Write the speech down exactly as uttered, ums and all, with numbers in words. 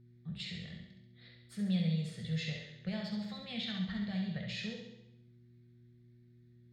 取人，字面的意思就是不要从封面上判断一本书。